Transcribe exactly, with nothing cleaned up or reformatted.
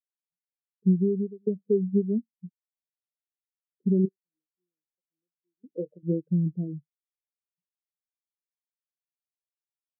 Ebibiro bya Ssejjiba kilomita amakumi asatu mu bbiri okuva e Kampala.